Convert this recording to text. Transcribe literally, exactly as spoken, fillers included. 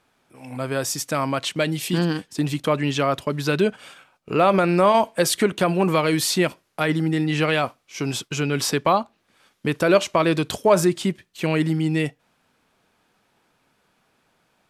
on avait assisté à un match magnifique. Mmh. C'est une victoire du Nigeria, trois buts à deux. Là, maintenant, est-ce que le Cameroun va réussir à éliminer le Nigeria ? je ne, je ne le sais pas. Mais tout à l'heure, je parlais de trois équipes qui ont éliminé